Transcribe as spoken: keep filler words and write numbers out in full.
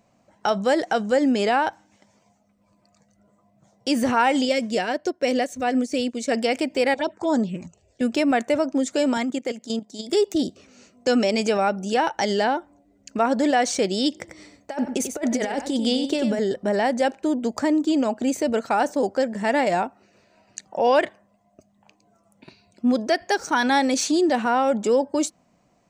अव्वल अव्वल मेरा इजहार लिया गया तो पहला सवाल मुझसे यही पूछा गया कि तेरा रब कौन है, क्योंकि मरते वक्त मुझको ईमान की तलकीन की गई थी। तो मैंने जवाब दिया अल्लाह वाहिद ला शरीक। तब इस पर जरा की गई कि भला जब तू दुखन की नौकरी से बर्खास्त होकर घर आया और मुद्दत तक खाना नशीन रहा और जो कुछ